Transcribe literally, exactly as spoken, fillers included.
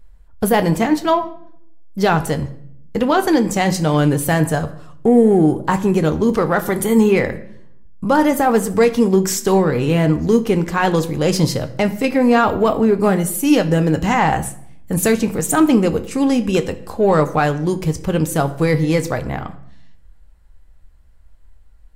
Was that intentional? Johnson, it wasn't intentional in the sense of, ooh, I can get a Looper reference in here. But as I was breaking Luke's story and Luke and Kylo's relationship and figuring out what we were going to see of them in the past and searching for something that would truly be at the core of why Luke has put himself where he is right now,